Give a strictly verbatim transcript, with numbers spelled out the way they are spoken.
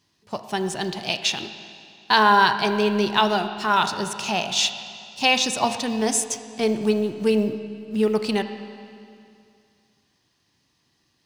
put things into action. Uh, and then the other part is cash. Cash is often missed in when when you're looking at